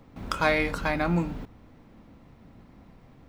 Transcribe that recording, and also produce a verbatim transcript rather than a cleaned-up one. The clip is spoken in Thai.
ใครใครนะมึง